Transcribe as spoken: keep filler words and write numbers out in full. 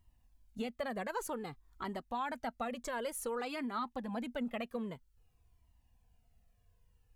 எத்தனை தடவை சொன்னேன், அந்த பாடத்தை படிச்சாலே சுளையா நாற்பது மதிப்பெண் கிடைக்கும்னு.